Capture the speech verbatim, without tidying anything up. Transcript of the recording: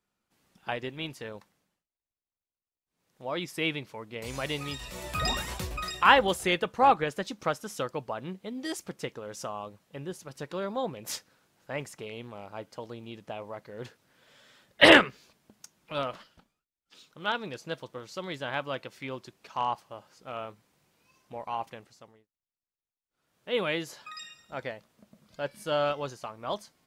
I didn't mean to. What are you saving for, game? I didn't mean to. I will save the progress that you press the circle button in this particular song, in this particular moment. Thanks, game. Uh, I totally needed that record. uh, I'm not having the sniffles, but for some reason I have like a feel to cough uh, uh, more often for some reason. Anyways, okay. Let's, uh, what's the song? Melt?